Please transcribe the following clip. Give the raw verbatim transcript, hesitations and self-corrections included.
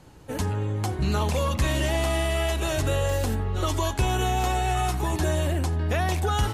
Não vou querer beber, não vou querer comer enquanto